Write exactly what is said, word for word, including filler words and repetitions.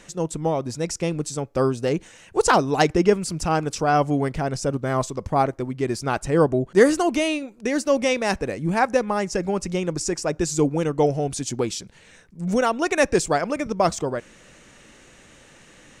know, tomorrow, this next game, which is on Thursday, which I like. They give them some time to travel and kind of settle down so the product that we get is not terrible. There's no game. There's no game after that. You have that mindset going to game number six like this is a win or go home situation. When I'm looking at this, right, I'm looking at the box score, right.